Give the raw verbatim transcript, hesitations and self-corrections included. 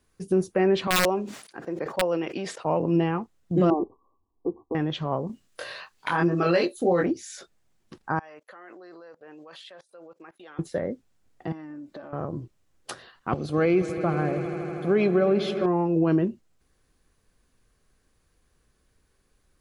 in Spanish Harlem. I think they're calling it East Harlem now, but mm-hmm. it's Spanish Harlem. I'm in my late forties. I currently live in Westchester with my fiance, and um, I was raised by three really strong women.